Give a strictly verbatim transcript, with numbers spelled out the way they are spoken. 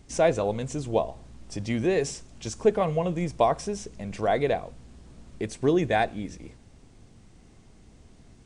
size elements as well. To do this, just click on one of these boxes and drag it out. It's really that easy.